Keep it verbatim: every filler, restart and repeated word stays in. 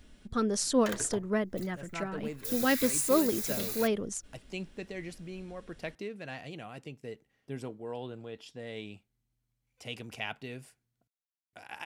Upon the sword stood red but never dry. He wiped it slowly till the blade was... I think that they're just being more protective, and I, you know, I think that there's a world in which they take him captive. I,